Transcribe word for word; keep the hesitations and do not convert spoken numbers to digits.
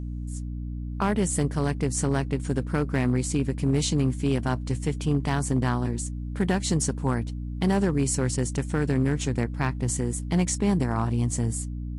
Artists and collectives selected for the program receive a commissioning fee of up to fifteen thousand dollars, production support, and other resources to further nurture their practices and expand their audiences.